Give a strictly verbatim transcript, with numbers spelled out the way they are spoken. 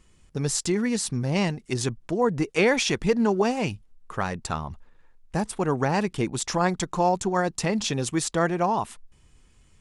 "The mysterious man is aboard the airship, hidden away," cried Tom. "That's what Eradicate was trying to call to our attention as we started off."